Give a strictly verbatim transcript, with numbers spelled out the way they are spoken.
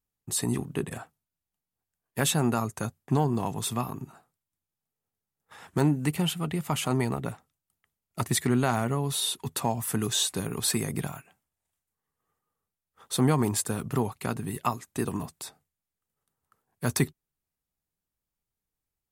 Sen gjorde det. Jag kände alltid att någon av oss vann. Men det kanske var det farsan menade. Att vi skulle lära oss att ta förluster och segrar. Som jag minns det bråkade vi alltid om något. Jag tyckte